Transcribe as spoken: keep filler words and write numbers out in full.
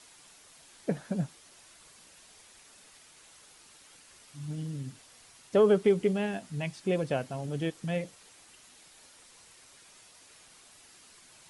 हम्म, चलो fifty fifty में next के लिए बचाता हूँ मुझे इसमें।